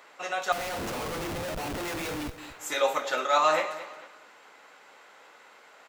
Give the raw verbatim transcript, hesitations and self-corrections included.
देना चाह रहे हैं उनके लिए भी अभी सेल ऑफर चल रहा है।